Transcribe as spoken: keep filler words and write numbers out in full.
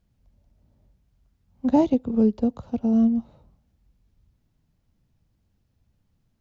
гарик бульдог харламов